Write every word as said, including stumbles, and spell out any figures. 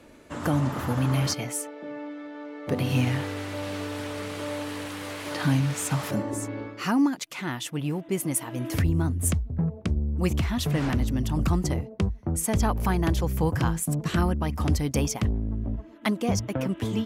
gone before we notice. But here, time softens. How much cash will your business have in three months? With cash flow management on Conto, set up financial forecasts powered by Conto data and get a complete